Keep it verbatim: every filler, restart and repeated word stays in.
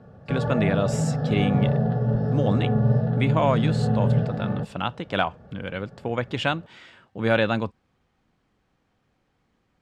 skulle spenderas kring målning. Vi har just avslutat en Fnatic, eller ja, nu är det väl två veckor sedan. Och vi har redan gått